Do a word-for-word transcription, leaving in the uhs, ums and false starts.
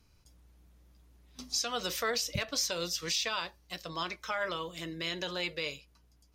Some of the first episodes were shot at the Monte Carlo and Mandalay Bay.